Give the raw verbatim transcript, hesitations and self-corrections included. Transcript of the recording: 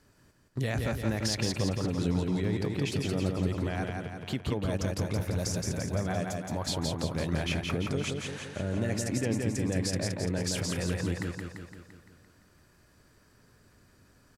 Ugye ef ef Next-ként vannak különböző moduljaitok, és így vannak, amik már kipróbáltátok, lefejlesztettek, bevált, maximumáltok le egy másik köntöst. Next Identity, Next Echo, Next Family, ezek még